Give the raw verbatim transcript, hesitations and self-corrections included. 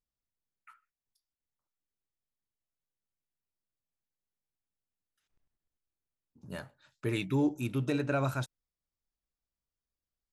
Ya. Pero ¿y tú, y tú teletrabajas?